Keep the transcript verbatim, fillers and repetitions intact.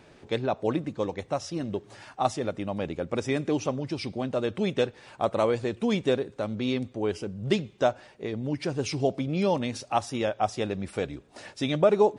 que es la política, lo que está haciendo hacia Latinoamérica. El presidente usa mucho su cuenta de Twitter. A través de Twitter también pues dicta eh, muchas de sus opiniones hacia, hacia el hemisferio. Sin embargo,